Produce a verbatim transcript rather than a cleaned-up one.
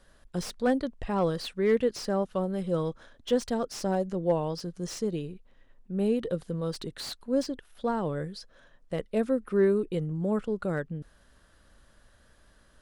A splendid palace reared itself on the hill just outside the walls of the city, made of the most exquisite flowers that ever grew in mortal garden.